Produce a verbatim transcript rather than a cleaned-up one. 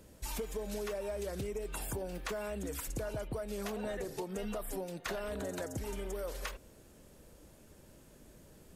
Pepo muyaya ya nire kufonkane. Futala kwani huna rebo memba fonkane. Na bini well.